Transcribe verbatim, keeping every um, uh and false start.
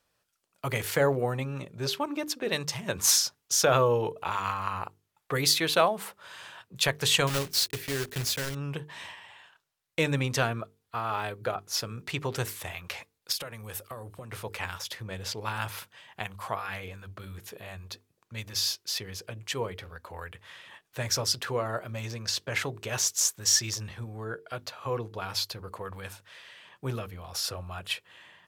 Okay, fair warning. This one gets a bit intense. So uh, brace yourself. Check the show notes if you're concerned. In the meantime, I've got some people to thank, starting with our wonderful cast who made us laugh and cry in the booth and made this series a joy to record. Thanks also to our amazing special guests this season who were a total blast to record with. We love you all so much.